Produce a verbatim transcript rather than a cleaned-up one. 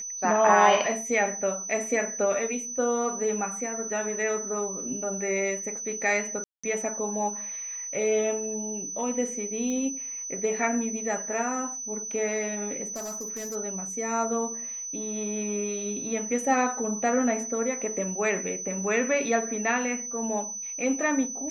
O sea, No, hay... es cierto, es cierto. He visto demasiados ya videos do- donde se explica esto. Empieza como, em, hoy decidí dejar mi vida atrás porque estaba sufriendo demasiado y, y empieza a contar una historia que te envuelve, te envuelve y al final es como, entra a mi